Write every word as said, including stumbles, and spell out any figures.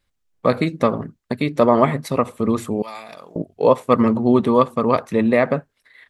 وأكيد طبعًا، أكيد طبعًا واحد صرف فلوس و ووفّر مجهود ووفّر وقت للعبة،